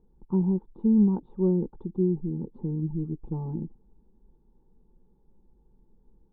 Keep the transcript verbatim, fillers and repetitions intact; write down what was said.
"I have too much work to do here at home," he replied.